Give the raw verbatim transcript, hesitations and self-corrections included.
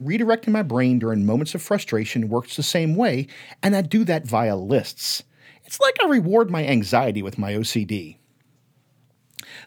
Redirecting my brain during moments of frustration works the same way, and I do that via lists. It's like I reward my anxiety with my O C D.